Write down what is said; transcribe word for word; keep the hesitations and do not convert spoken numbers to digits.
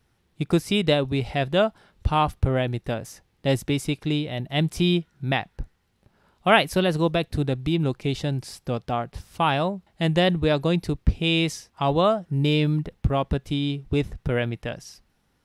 you could see that we have the path parameters. That's basically an empty map. Alright, so let's go back to the beam locations.dart file, and then we are going to paste our named property with parameters.